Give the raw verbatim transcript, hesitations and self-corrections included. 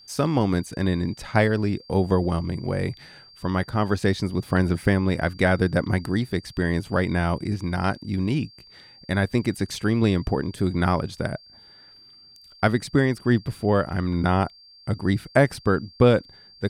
some moments in an entirely overwhelming way. From my conversations with friends and family, I've gathered that my grief experience right now is not unique, and I think it's extremely important to acknowledge that. I've experienced grief before. I'm not a grief expert, but the